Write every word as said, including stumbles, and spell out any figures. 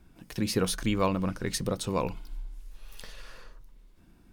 který si rozkrýval nebo na kterých si pracoval?